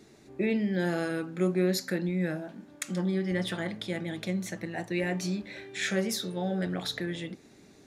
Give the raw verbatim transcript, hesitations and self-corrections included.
une euh, blogueuse connue euh, dans le milieu des naturels qui est américaine, qui s'appelle Latoya, dit « Je choisis souvent, même lorsque je